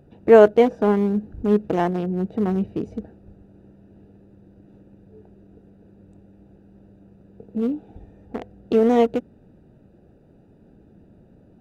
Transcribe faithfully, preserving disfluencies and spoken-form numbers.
Pero otros son muy planos y mucho más difíciles. Y, y una vez que